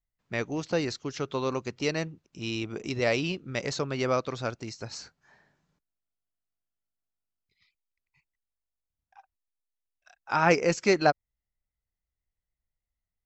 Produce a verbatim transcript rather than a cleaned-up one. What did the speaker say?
Me gusta y escucho todo lo que tienen y, y de ahí me- eso me lleva a otros artistas. Ay, es que la